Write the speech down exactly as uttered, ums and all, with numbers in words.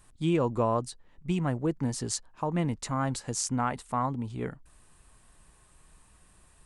Ye, O gods, be my witnesses, how many times has night found me here.